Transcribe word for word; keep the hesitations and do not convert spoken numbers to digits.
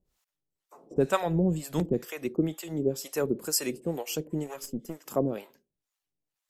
Cet amendement vise donc à créer des comités universitaires de présélection dans chaque université ultramarine.